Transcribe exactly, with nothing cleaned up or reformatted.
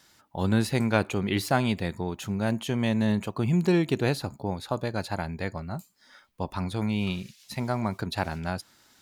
어느샌가 좀 일상이 되고 중간쯤에는 조금 힘들기도 했었고 섭외가 잘 안 되거나 뭐 방송이 생각만큼 잘 안 나와서